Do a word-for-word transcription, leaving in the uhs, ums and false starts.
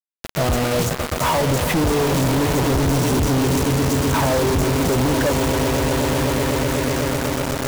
uh, how the fuel in the liquid will be, how the makeup